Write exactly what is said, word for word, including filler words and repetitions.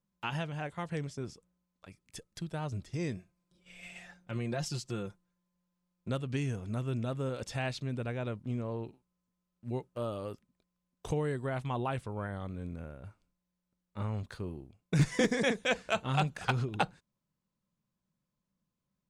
I haven't had a car payment since like t- two thousand ten. Yeah. I mean, that's just a, another bill, another another attachment that I got to, you know, work, uh, choreograph my life around. And uh, I'm cool. I'm cool.